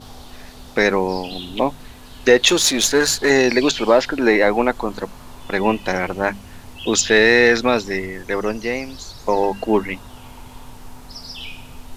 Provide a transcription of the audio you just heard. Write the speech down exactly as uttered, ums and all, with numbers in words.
pero no. De hecho, si usted eh, le gusta el básquet, le hago una contrapregunta, ¿verdad? ¿Usted es más de LeBron James o Curry?